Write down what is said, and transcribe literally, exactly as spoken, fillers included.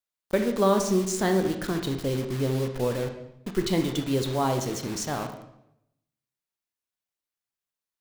Frederick Lawson silently contemplated the young reporter, who pretended to be as wise as himself.